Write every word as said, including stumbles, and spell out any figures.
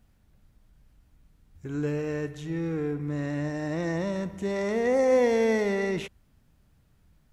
Legge me te